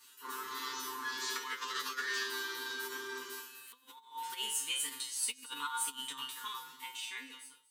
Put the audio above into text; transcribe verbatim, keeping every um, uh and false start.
Please visit super marcy dot com and show yourself.